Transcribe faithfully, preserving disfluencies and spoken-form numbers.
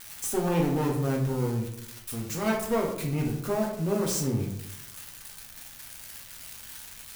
It's the way to live, my boy, for a dry throat can neither cough nor sing.